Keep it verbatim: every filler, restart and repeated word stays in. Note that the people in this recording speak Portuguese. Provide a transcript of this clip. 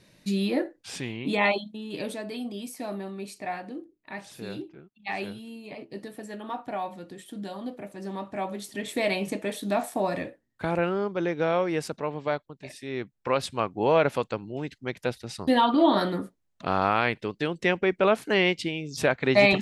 dia. Sim. E aí eu já dei início ao meu mestrado aqui. Certo, E certo. aí eu tô fazendo uma prova, eu tô estudando para fazer uma prova de transferência para estudar fora. Caramba, legal. E essa prova vai acontecer próximo agora? Falta muito? Como é que tá a situação? Final do ano. Ah, então tem um tempo aí pela frente, hein? Você acredita Tem.